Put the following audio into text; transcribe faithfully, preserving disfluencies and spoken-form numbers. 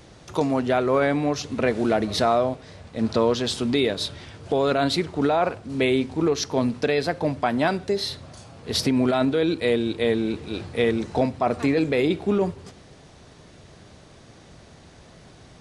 como ya lo hemos regularizado en todos estos días. Podrán circular vehículos con tres acompañantes, estimulando el, el, el, el compartir el vehículo.